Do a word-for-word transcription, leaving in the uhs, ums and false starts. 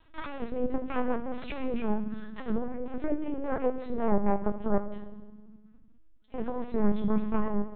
I see the man of the stranger, and everything that is there at the foot. His all fears were found.